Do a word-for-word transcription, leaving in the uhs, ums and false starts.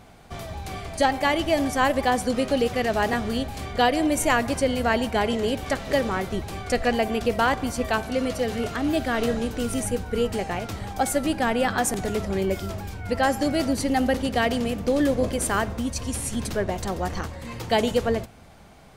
जानकारी के अनुसार विकास दुबे को लेकर रवाना हुई गाड़ियों में से आगे चलने वाली गाड़ी ने टक्कर मार दी। टक्कर लगने के बाद पीछे काफिले में चल रही अन्य गाड़ियों ने तेजी से ब्रेक लगाए और सभी गाड़ियां असंतुलित होने लगी। विकास दुबे दूसरे नंबर की गाड़ी में दो लोगों के साथ बीच की सीट पर बैठा हुआ था। गाड़ी के पलट